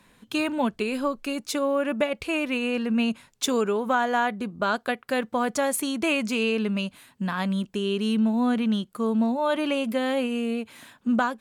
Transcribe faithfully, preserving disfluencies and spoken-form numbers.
के मोटे होके चोर बैठे रेल में, चोरों वाला डिब्बा कटकर पहुंचा सीधे जेल में। नानी तेरी मोरनी को मोर ले गए, बाकी